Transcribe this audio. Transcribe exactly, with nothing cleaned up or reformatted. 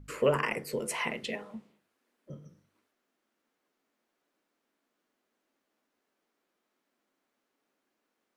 出来做菜这样。嗯，